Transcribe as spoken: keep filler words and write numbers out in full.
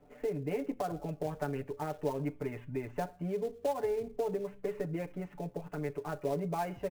ascendente para o comportamento atual de preço desse ativo, porém podemos perceber aqui esse comportamento atual de baixa